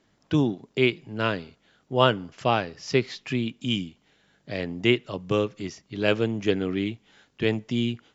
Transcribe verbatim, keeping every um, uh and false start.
two eight nine one five six three E and date of birth is eleven January twenty